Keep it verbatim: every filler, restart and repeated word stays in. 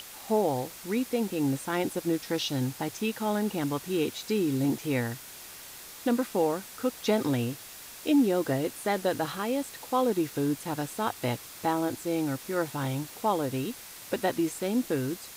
Whole, Rethinking the Science of Nutrition by T. Colin Campbell, P H D, linked here. Number four, Cook Gently. In yoga, it's said that the highest quality foods have a sattvic, balancing or purifying, quality, but that these same foods,